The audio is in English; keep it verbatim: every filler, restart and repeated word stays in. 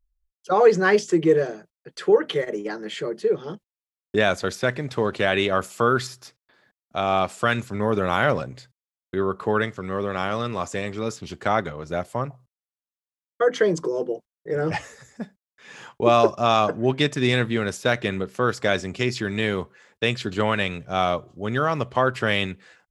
It's always nice to get a, a tour caddy on the show too, huh? Yeah, it's our second tour caddy. Our first uh, friend from Northern Ireland. We were recording from Northern Ireland, Los Angeles, and Chicago. Was that fun? Our train's global, you know? Well, uh, we'll get to the interview in a second. But first, guys, in case you're new, thanks for joining. Uh, when you're on the Par Train,